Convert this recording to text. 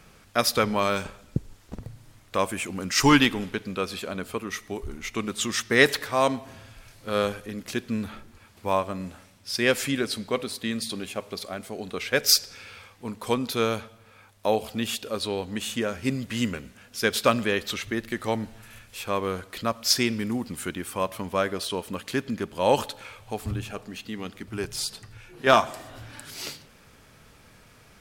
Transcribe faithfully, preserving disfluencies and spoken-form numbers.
Erst einmal darf ich um Entschuldigung bitten, dass ich eine Viertelstunde zu spät kam. In Klitten waren sehr viele zum Gottesdienst und ich habe das einfach unterschätzt und konnte auch nicht also mich hier hinbeamen. Selbst dann wäre ich zu spät gekommen. Ich habe knapp zehn Minuten für die Fahrt von Weigersdorf nach Klitten gebraucht. Hoffentlich hat mich niemand geblitzt. Ja.